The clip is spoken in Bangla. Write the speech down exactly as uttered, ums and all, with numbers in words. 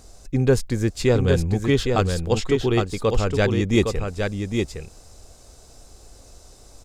ইন্ডাস্ট্রিজের চেয়ারম্যান মুকেশ আজ স্পষ্ট করে একথা জানিয়ে দিয়েছেন